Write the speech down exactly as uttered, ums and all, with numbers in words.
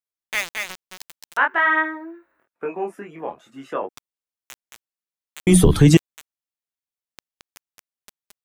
八班。本公司以往之绩效与所推荐。